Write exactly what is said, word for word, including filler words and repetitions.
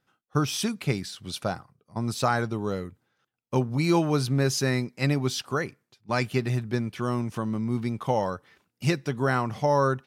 Her suitcase was found on the side of the road. A wheel was missing and it was scraped like it had been thrown from a moving car, hit the ground hard,